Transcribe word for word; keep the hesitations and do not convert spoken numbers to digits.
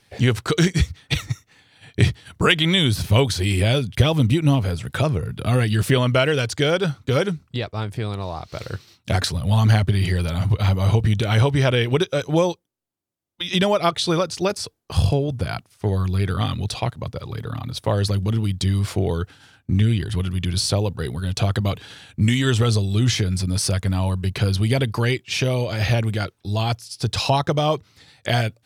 You have breaking news, folks. He has Calvin Butenhoff has recovered. All right, you're feeling better. That's good. Good. Yep, I'm feeling a lot better. Excellent. Well, I'm happy to hear that. I, I hope you. I hope you had a. What? Uh, well, you know what? Actually, let's let's hold that for later on. We'll talk about that later on. As far as like, what did we do for New Year's? What did we do to celebrate? We're going to talk about New Year's resolutions in the second hour because we got a great show ahead. We got lots to talk about. At